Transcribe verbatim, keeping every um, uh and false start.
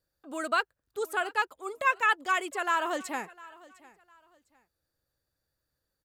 बुड़बक, तू सड़कक उनटा कात गाड़ी चला रहल छेँ।